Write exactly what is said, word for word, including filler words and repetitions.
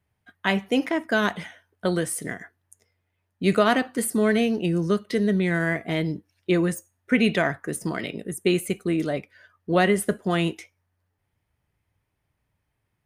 I think I've got a listener. You got up this morning, you looked in the mirror, and it was pretty dark this morning. It was basically like, what is the point?